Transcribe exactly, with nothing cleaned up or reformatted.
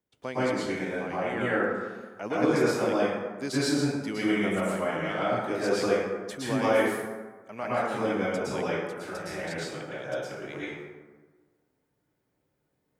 playing this weekend at Pioneer, I look at this and I'm like, this isn't doing enough for my mana, because like two life, I'm not, not killing them until like turn ten or something like that typically.